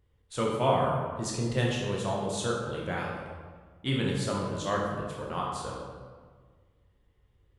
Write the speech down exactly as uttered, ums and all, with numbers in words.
So far, his contention was almost certainly valid, even if some of his arguments were not so.